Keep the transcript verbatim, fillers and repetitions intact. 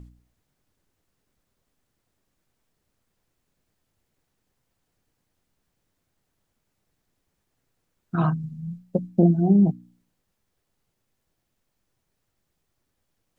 아, 그렇구나.